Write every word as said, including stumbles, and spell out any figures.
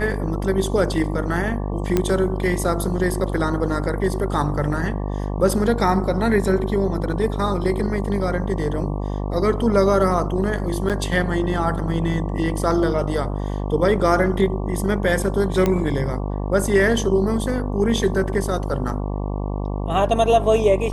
मतलब इसको अचीव करना है, फ्यूचर के हिसाब से मुझे इसका प्लान बना करके इस पर काम करना है। बस मुझे काम करना, रिजल्ट की वो मत न देख। हाँ लेकिन मैं इतनी गारंटी दे रहा हूँ, अगर तू लगा रहा, तूने इसमें छः महीने आठ महीने एक साल लगा दिया तो भाई गारंटी इसमें पैसा तो जरूर मिलेगा। बस ये है शुरू में उसे पूरी शिद्दत के साथ करना। हाँ तो मतलब वही है कि